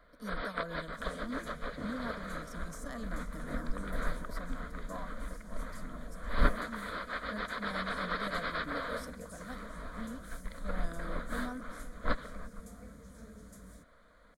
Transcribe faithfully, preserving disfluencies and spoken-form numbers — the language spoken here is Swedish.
inte har en relation. Nu hade vi liksom vissa element när vi ändå gjorde som att vi var men ändå delade vi med oss sig själva. Mm. Uh, man